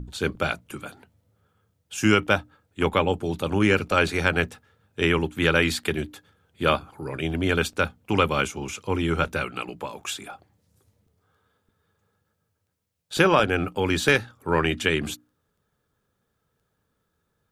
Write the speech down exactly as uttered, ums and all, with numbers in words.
sen päättyvän. Syöpä, joka lopulta nujertaisi hänet, ei ollut vielä iskenyt, ja Ronin mielestä tulevaisuus oli yhä täynnä lupauksia. Sellainen oli se Ronnie James.